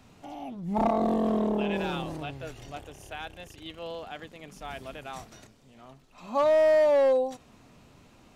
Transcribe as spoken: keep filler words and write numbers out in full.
Let it out. Let the let the sadness, evil, everything inside, let it out, man. You know? Oh!